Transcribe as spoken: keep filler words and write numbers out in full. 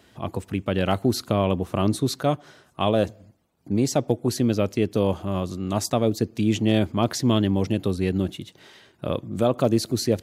ako v prípade Rakúska alebo Francúzska, ale my sa pokúsime za tieto nastávajúce týždne maximálne možne to zjednotiť. Veľká diskusia v